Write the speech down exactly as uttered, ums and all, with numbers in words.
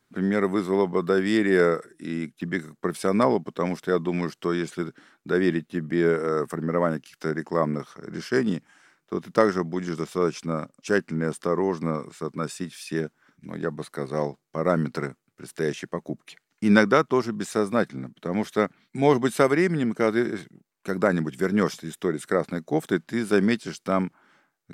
например, вызвало бы доверие и к тебе как профессионалу, потому что я думаю, что если доверить тебе формирование каких-то рекламных решений, то ты также будешь достаточно тщательно и осторожно соотносить все, ну, я бы сказал, параметры предстоящей покупки. Иногда тоже бессознательно, потому что, может быть, со временем, когда ты когда-нибудь вернешься к истории с красной кофтой, ты заметишь там